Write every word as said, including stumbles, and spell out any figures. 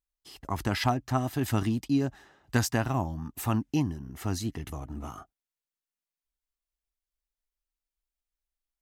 auf der Schalttafel verriet ihr, dass der Raum von innen versiegelt worden war.